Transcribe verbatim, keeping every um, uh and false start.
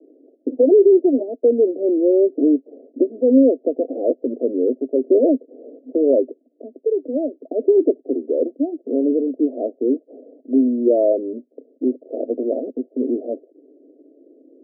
The only thing that happened in ten years, we, this is only our second house in ten years, which I feel like, so like, that's pretty good. I feel like that's pretty good. Yeah. We only live in two houses. We, um, we've traveled a lot. We, we have